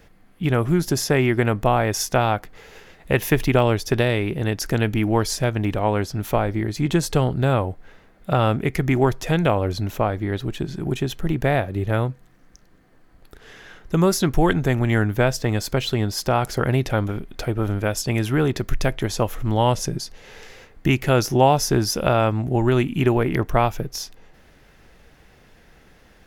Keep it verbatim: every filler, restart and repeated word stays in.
you know, who's to say you're going to buy a stock at fifty dollars today and it's going to be worth seventy dollars in five years? You just don't know. Um, it could be worth ten dollars in five years, which is which is pretty bad, you know? The most important thing when you're investing, especially in stocks or any type of, type of investing, is really to protect yourself from losses, because losses um, will really eat away at your profits.